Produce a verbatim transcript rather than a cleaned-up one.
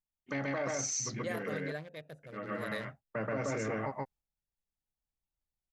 Pepes Ya, begitu kalau ya. bilangnya pepes kalau di luar ya. Pepes ya.